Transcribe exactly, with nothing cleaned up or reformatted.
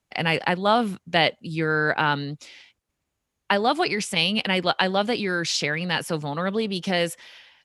And I, I love that you're, um, I love what you're saying. And I, lo- I love that you're sharing that so vulnerably because